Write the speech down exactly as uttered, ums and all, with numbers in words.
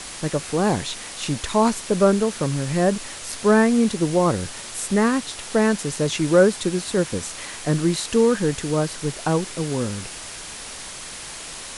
Like a flash, she tossed the bundle from her head, sprang into the water, snatched Frances as she rose to the surface, and restored her to us without a word.